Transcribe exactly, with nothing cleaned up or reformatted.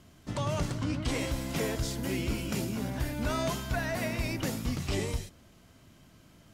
Oh, you can't catch me.